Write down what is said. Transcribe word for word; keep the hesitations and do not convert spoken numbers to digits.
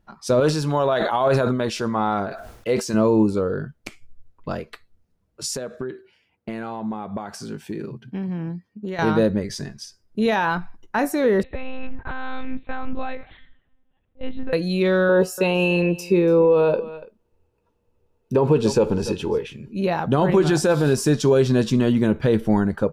So it's just more like I always have to make sure my X and O's are like separate and all my boxes are filled. Mm-hmm. Yeah. If that makes sense. Yeah. I see what you're saying. Um, sounds like you're saying to uh, don't put yourself in a situation. Yeah. Don't put much. yourself in a situation that you know you're going to pay for in a couple